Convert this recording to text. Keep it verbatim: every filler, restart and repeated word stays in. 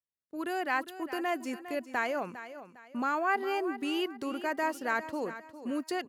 ᱯᱩᱨᱟᱹ ᱨᱟᱡᱽᱯᱩᱛᱟᱱᱟ ᱡᱤᱛᱠᱟᱹᱨ ᱛᱟᱭᱚᱢ ᱢᱟᱣᱟᱨ ᱨᱮᱱ ᱵᱤᱨ ᱫᱩᱨᱜᱟᱹᱫᱟᱥ ᱨᱟᱴᱷᱳᱨ ᱢᱩᱪᱟᱹᱫ